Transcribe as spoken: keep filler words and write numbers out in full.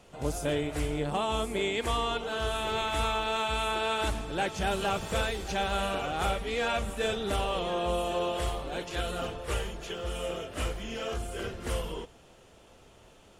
حسینی ها میمانند لک لبیک ابی عبدالله لک لبیک